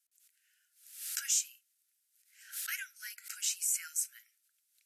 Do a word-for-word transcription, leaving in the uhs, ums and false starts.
Pushy. I don't like pushy salesmen.